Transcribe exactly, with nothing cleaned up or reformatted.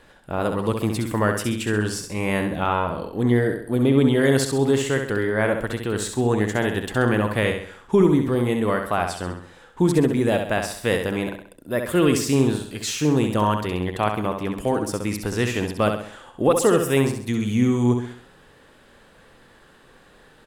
uh, that we're looking to from our teachers. And uh, when you're, when maybe when you're in a school district or you're at a particular school and you're trying to determine, okay, who do we bring into our classroom? Who's going to be that best fit? I mean, that clearly seems extremely daunting, and you're talking about the importance of these positions, but what sort of things do you